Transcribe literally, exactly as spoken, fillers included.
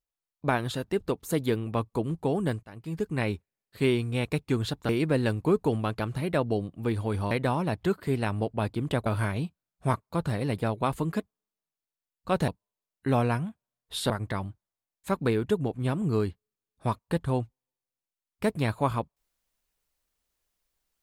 Bạn sẽ tiếp tục xây dựng và củng cố nền tảng kiến thức này khi nghe các chương sắp tới. Nghĩ về lần cuối cùng bạn cảm thấy đau bụng vì hồi hộp, đó là trước khi làm một bài kiểm tra sợ hãi, hoặc có thể là do quá phấn khích. Có thể lo lắng, sợ quan trọng, phát biểu trước một nhóm người, hoặc kết hôn. Các nhà khoa học